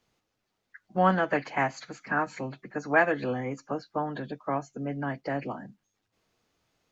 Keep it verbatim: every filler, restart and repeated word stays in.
One other test was cancelled because weather delays postponed it across the midnight deadline.